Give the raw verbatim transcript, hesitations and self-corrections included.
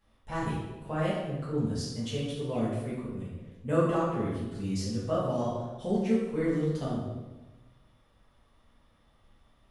Patty, quiet and coolness, and change the lard frequently. No doctor, if you please, and above all, hold your queer little tongue.